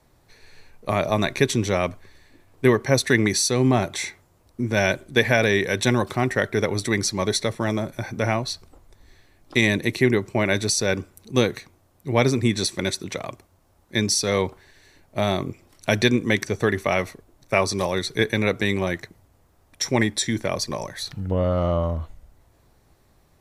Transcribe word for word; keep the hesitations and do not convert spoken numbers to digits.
uh, on that kitchen job, they were pestering me so much that they had a, a general contractor that was doing some other stuff around the, the house. And it came to a point I just said, look, why doesn't he just finish the job? And so um, I didn't make the thirty-five thousand dollars. It ended up being like twenty-two thousand dollars. Wow.